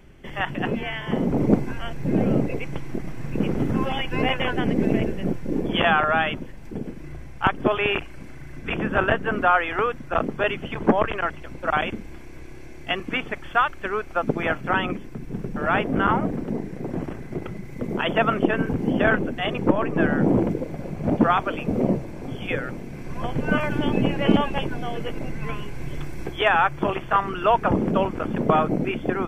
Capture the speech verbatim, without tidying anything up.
Yeah. Uh, it's, it's going better than expected. Yeah, right. Actually, this is a legendary route that very few foreigners have tried. And this exact route that we are trying right now, I haven't heard any foreigner traveling here. Of course, only the locals know the good route. Yeah, actually some locals told us about this route.